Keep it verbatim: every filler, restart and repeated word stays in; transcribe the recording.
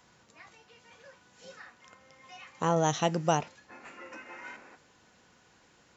аллах акбар